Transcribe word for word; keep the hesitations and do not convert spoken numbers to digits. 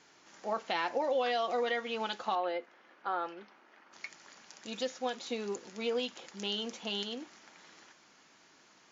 or fat or oil or whatever you want to call it. Um, you just want to really maintain